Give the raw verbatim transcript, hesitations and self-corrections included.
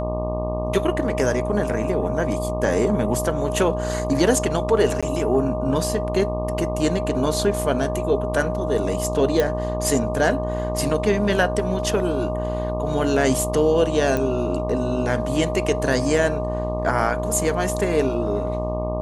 Yo creo que me quedaría con el Rey León, la viejita, ¿eh? Me gusta mucho. Y vieras que no por el Rey León, no sé qué, qué tiene, que no soy fanático tanto de la historia central, sino que a mí me late mucho el, como la historia, el, el ambiente que traían. Ah, ¿cómo se llama este? El,